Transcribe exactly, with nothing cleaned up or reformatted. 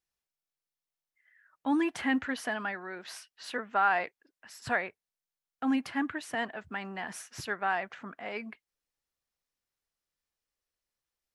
Only ten percent of my roofs survive, sorry, only ten percent of my nests survived from egg